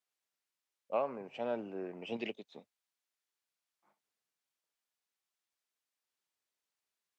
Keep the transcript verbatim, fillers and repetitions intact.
آه، مش أنا ال مش أنتِ اللي كنتِ